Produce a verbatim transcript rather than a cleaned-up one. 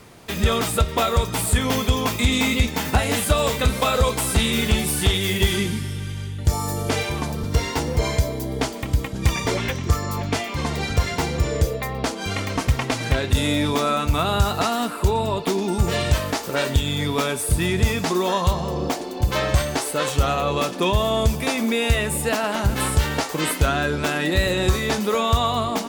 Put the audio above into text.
Идешь за порог, всюду иней, а из окон порог синий-синий. Ходила на охоту, хранила серебро, сажала тонкий месяц, хрустальное ведро.